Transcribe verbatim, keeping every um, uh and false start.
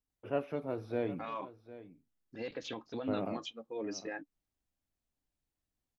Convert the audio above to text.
مش عارف شاطها ازاي. اه، هي كانتش مكتوبه لنا في ف... الماتش ده خالص يعني.